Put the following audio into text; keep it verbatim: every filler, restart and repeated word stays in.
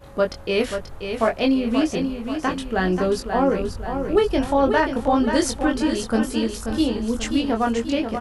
But if, but if for any reason, reason that plan goes awry, we can fall back upon this prettily conceived scheme which we have undertaken.